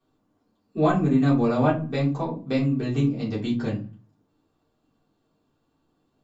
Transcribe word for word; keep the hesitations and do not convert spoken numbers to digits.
One Marina Boulevard Bangkok Bank Building and The Beacon